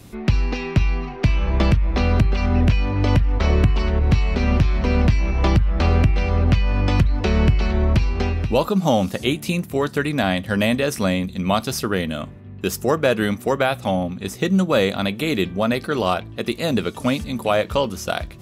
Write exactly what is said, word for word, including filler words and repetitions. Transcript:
Welcome home to eighteen four thirty-nine Hernandez Lane in Monte Sereno. This four-bedroom, four-bath home is hidden away on a gated one-acre lot at the end of a quaint and quiet cul-de-sac.